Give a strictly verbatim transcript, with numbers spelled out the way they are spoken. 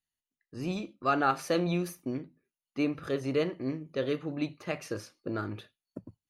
Sie war nach Sam Houston, dem Präsidenten der Republik Texas, benannt.